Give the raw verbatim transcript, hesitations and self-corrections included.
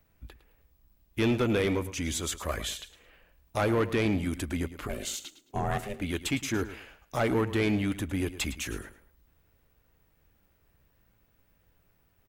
In the name of Jesus Christ, I ordain you to be a priest, or if it be a teacher, I ordain you to be a teacher.